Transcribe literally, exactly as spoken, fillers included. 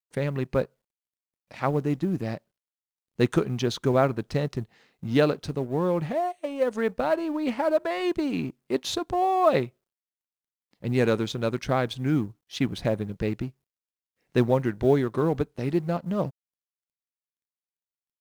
family. But how would they do that? They couldn't just go out of the tent and yell it to the world, hey, everybody, we had a baby. It's a boy. And yet others in other tribes knew she was having a baby. They wondered, boy or girl, but they did not know.